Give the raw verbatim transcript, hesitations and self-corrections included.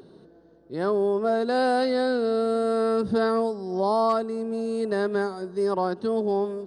يوم لا ينفع الظالمين معذرتهم